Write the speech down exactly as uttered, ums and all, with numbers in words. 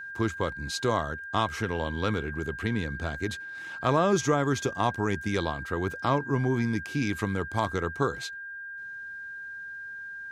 Push-button start, optional unlimited with a premium package, allows drivers to operate the Elantra without removing the key from their pocket or purse.